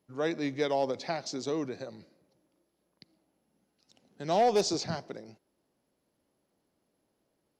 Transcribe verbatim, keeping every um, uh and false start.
rightly get all the taxes owed to him. And all this is happening.